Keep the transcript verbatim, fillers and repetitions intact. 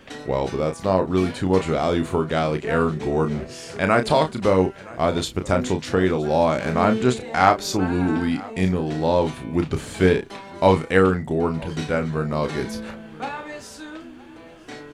well, but that's not really too much value for a guy like Aaron Gordon. And I talked about uh, this potential trade a lot, and I'm just absolutely in love with the fit of Aaron Gordon to the Denver Nuggets.